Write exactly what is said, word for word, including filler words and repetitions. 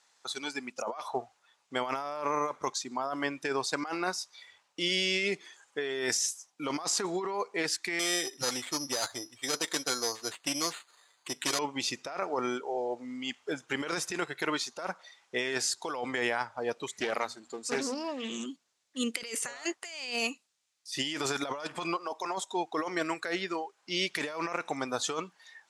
situaciones de mi trabajo. Me van a dar aproximadamente dos semanas y eh, lo más seguro es que realice un viaje. Y fíjate que entre los destinos que quiero visitar o, el, o mi, el primer destino que quiero visitar es Colombia, ya, allá tus tierras. Entonces, uh, interesante. Sí, entonces la verdad pues no, no conozco Colombia, nunca he ido y quería una recomendación